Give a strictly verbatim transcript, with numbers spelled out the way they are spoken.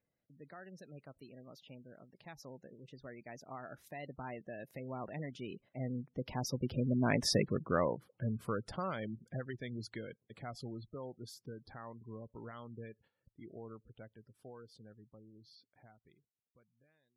the gardens that make up the innermost chamber of the castle, which is where you guys are, are fed by the Feywild energy, and the castle became the ninth sacred grove. And for a time, everything was good. The castle was built, this, the town grew up around it, the order protected the forest, and everybody was happy. But then